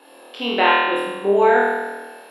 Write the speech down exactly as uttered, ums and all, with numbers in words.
came back with more